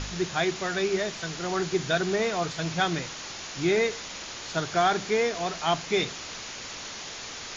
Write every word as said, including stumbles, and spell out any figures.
दिखाई पड़ रही है संक्रमण की दर में और संख्या में, ये सरकार के और आपके